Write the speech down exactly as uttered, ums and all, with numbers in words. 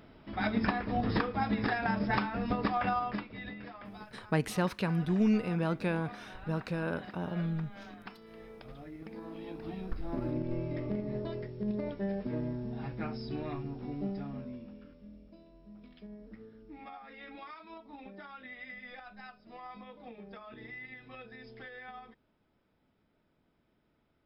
Wat ik zelf kan doen en welke, welke um,